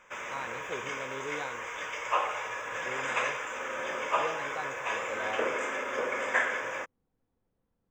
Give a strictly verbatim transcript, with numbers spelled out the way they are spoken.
อ่านหนังสือพิมพ์วันนี้หรือยังรู้ไหมเรื่องนั้นจันทร์ข่าวไปแล้ว